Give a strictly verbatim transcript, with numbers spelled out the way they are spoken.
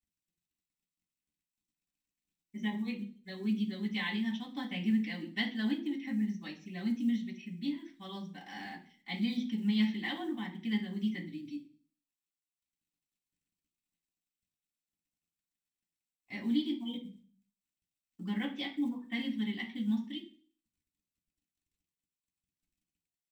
زودي زودي زودي عليها شطة هتعجبك قوي، بس لو انت بتحبي السبايسي. لو انت مش بتحبيها خلاص بقى قللي الكمية في الأول وبعد كده زودي تدريجي. آه، قولي لي طيب، جربتي أكل مختلف غير الأكل المصري؟